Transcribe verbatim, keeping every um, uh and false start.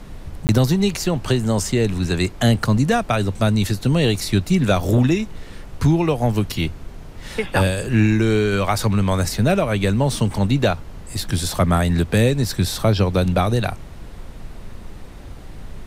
Et dans une élection présidentielle, vous avez un candidat, par exemple, manifestement, Éric Ciotti, il va rouler pour Laurent Wauquiez. Euh, le Rassemblement national aura également son candidat. Est-ce que ce sera Marine Le Pen? Est-ce que ce sera Jordan Bardella?